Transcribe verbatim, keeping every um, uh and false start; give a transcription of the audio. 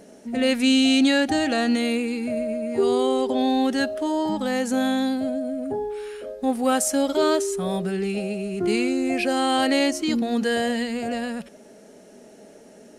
Les vignes de l'année auront de beaux raisins. On voit se rassembler déjà les hirondelles